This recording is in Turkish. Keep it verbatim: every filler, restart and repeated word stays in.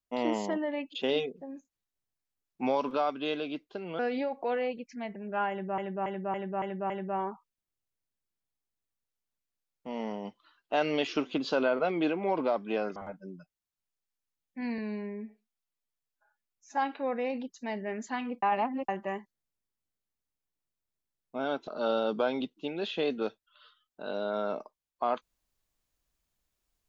Hmm. Kiliselere Şey gittim. Mor Gabriel'e gittin mi? Ee, yok oraya gitmedim galiba galiba galiba galiba galiba. Hmm. En meşhur kiliselerden biri Mor Gabriel zaten. Hmm. Sanki oraya gitmedim. Sen git herhalde. Evet, e, ben gittiğimde şeydi. e, Art